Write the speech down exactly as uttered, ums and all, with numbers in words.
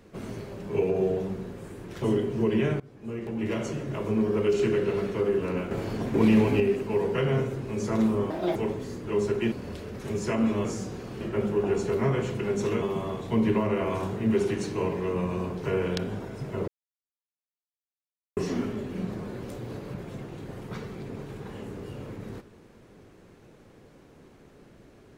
Ungaria, noi obligații, având în vedere și reglementările Uniunii Europene, înseamnă efort deosebit, înseamnă pentru gestionare și, bineînțeles, continuarea investițiilor pe